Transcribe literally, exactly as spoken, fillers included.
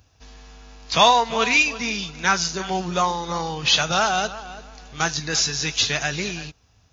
تا مریدی نزد مولانا شود مجلس ذکر علی